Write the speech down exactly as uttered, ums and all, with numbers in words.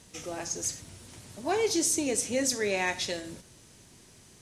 glasses. What did you see as his reaction